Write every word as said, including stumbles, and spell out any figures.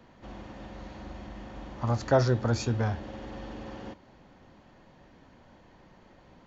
расскажи про себя